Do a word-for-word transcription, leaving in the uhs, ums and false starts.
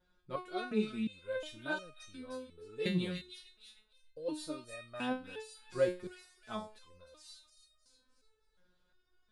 Not only the irrationality of millenniums, also their madness breaketh out in us.